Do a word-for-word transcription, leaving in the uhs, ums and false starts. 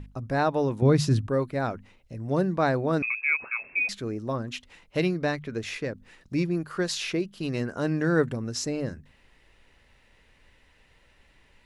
A babble of voices broke out, and one by one hastily launched, heading back to the ship, leaving Chris shaking and unnerved on the sand.